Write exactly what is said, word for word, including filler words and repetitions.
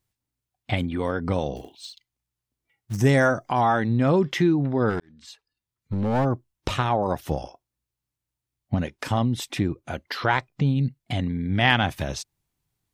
and your goals. There are no two words more powerful when it comes to attracting and manifesting